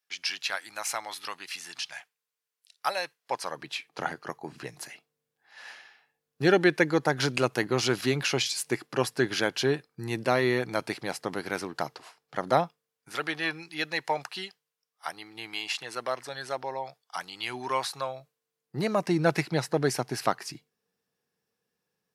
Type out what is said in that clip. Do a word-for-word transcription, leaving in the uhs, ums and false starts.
życia i na samo zdrowie fizyczne. Ale po co robić trochę kroków więcej? Nie robię tego także dlatego, że większość z tych prostych rzeczy nie daje natychmiastowych rezultatów, prawda? Zrobienie jednej pompki, ani mnie mięśnie za bardzo nie zabolą, ani nie urosną. Nie ma tej natychmiastowej satysfakcji.